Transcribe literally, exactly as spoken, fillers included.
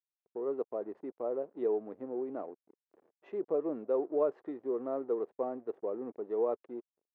خوړل د پالیسۍ په اړه یوه مهمه وینا وکړي. شي پرون د وال سټریټ ژورنال د ورځپاڼې د سوالونو په جواب کې